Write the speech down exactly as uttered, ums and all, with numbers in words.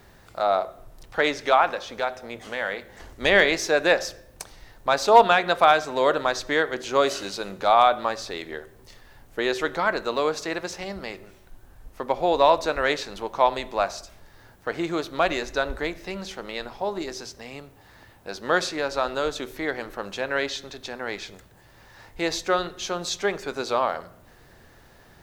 uh, praised God that she got to meet Mary. Mary said this, "My soul magnifies the Lord, and my spirit rejoices in God my Savior. For he has regarded the low estate of his handmaiden. For behold, all generations will call me blessed. For he who is mighty has done great things for me, and holy is his name. His mercy is on those who fear him from generation to generation. He has shown strength with his arm.